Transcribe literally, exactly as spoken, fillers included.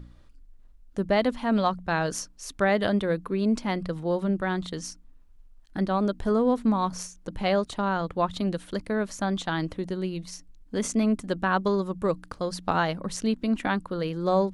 The bed of hemlock boughs spread under a green tent of woven branches, and on the pillow of moss the pale child watching the flicker of sunshine through the leaves, listening to the babble of a brook close by, or sleeping tranquilly, lulled